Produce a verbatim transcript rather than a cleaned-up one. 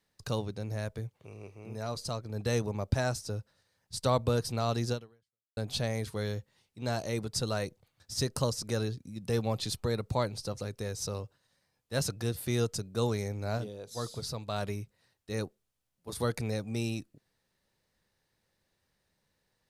COVID done happened. Mm-hmm. And I was talking today with my pastor, Starbucks and all these other restaurants done changed where you're not able to like sit close together. They want you spread apart and stuff like that. So that's a good field to go in. I yes. work with somebody that was working at me